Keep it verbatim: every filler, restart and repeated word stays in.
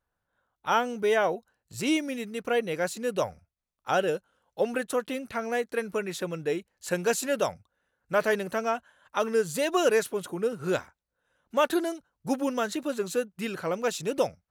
आं बेयाव जि मिनिटनिफ्राय नेगासिनो दं आरो अमृतसरथिं थांनाय ट्रेनफोरनि सोमोन्दै सोंगासिनो दं, नाथाय नोंथाङा आंनो जेबो रेसप'न्सखौनो होआ। माथो नों गुबुन मानसिफोरजोंसो डिल खालामगासिनो दं!